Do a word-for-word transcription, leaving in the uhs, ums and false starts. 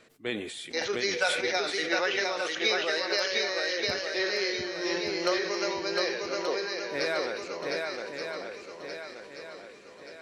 Benissimo. E tutti sta spiegando, mi facevano schifo, non li potevo vedere, non li potevo vedere.